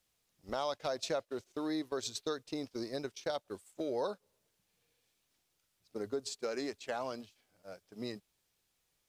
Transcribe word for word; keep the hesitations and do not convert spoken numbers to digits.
Malachi chapter three, verses thirteen through the end of chapter four. It's been a good study, a challenge uh, to me